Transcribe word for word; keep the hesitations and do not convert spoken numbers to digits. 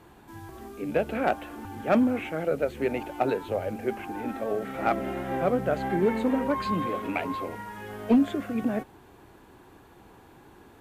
In der Tat, jammerschade, dass wir nicht alle so einen hübschen Hinterhof haben. Aber das gehört zum Erwachsenwerden, mein Sohn. Unzufriedenheit